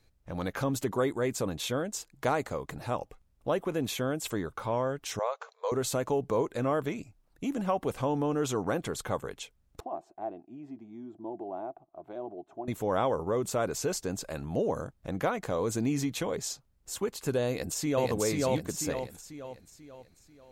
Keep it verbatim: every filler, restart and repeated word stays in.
And when it comes to great rates on insurance, Geico can help. Like with insurance for your car, truck, motorcycle, boat, and R V. Even help with homeowners or renters coverage. Plus, add an easy-to-use mobile app, available twenty-four hour roadside assistance, and more, and Geico is an easy choice. Switch today and see all the ways you could save.